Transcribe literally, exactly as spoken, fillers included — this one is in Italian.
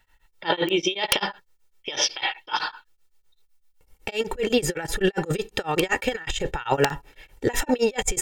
paradisiaca ti aspetta. È in quell'isola sul lago Vittoria che nasce Paola. La famiglia si